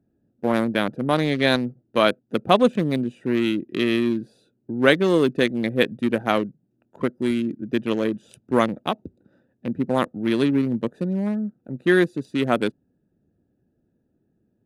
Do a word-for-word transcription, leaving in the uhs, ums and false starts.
boiling down to money again, but the publishing industry is regularly taking a hit due to how quickly the digital age sprung up, and people aren't really reading books anymore. I'm curious to see how this